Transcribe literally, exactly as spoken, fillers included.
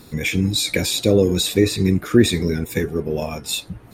missions, Gastello was facing increasingly unfavorable odds.